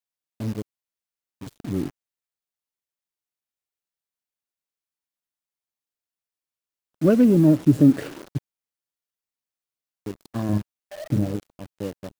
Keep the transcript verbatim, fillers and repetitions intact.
and the whether or not you think are, you know,